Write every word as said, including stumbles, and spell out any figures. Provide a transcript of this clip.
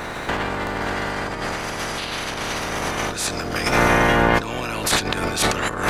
Listen to me. No one else can do this but her.